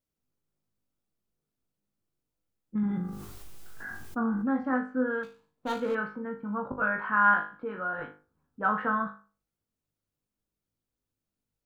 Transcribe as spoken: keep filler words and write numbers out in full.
嗯，嗯，那下次佳姐有新的情况，或者她这个摇伤